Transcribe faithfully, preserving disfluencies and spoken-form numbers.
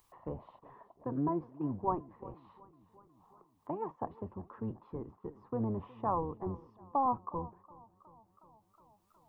fish, but mostly whitefish. They are such little creatures that swim in a shoal and sparkle